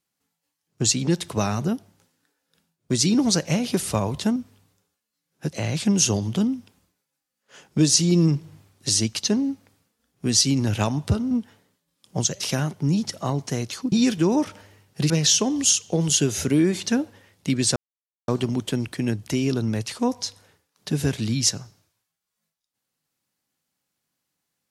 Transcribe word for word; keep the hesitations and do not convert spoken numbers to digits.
We zien het kwade. We zien onze eigen fouten, het eigen zonden. We zien ziekten, we zien rampen. Ons gaat niet altijd goed. Hierdoor richten wij soms onze vreugde, die we zouden moeten kunnen delen met God, te verliezen.